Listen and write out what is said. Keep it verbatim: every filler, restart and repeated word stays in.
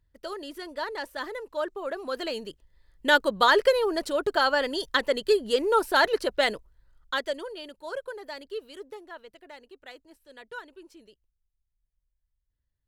తో నిజంగా నా సహనం కోల్పోవడం మొదలైంది. నాకు బాల్కనీ ఉన్న చోటు కావాలని అతనికి ఎన్నోసార్లు చెప్పాను, అతను నేను కోరుకున్నదానికి విరుద్ధంగా వెతకడానికి ప్రయత్నిస్తున్నట్టు అనిపించింది.